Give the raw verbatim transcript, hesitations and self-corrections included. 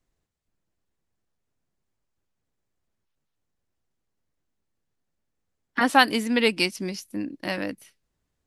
Ha, sen İzmir'e geçmiştin. Evet.